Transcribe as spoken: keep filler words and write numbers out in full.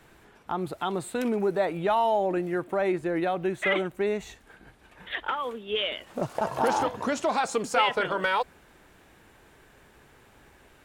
I'm, I'm assuming with that y'all in your phrase there, y'all do Southern fish? Oh, yes. Crystal, Crystal has some South Definitely. in her mouth.